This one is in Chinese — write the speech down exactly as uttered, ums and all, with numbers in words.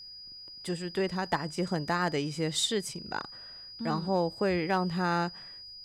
就是对他打击很大的一些事情吧，然后会让他